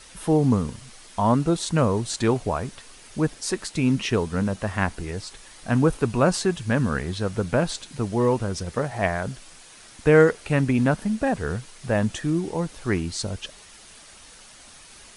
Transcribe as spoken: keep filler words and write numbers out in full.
Full moon. On the snow still white, with sixteen children at the happiest, and with the blessed memories of the best the world has ever had, there can be nothing better than two or three such